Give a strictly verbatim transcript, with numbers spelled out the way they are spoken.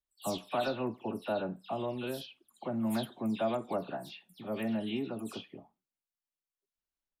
Els pares el portaren a Londres quan només contava quatre anys, rebent allí l'educació.